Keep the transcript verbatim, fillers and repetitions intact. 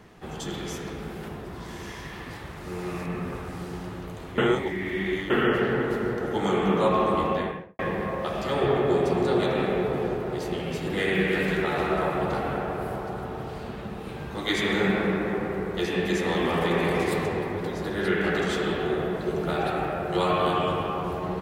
복음은 누가복음인데 마태오 복음 삼 장에도 예수님이 세 개의 편지가 나옵니다. 거기에서는 예수님께서 요한에게 세례를 받으시고 그러니까 요한이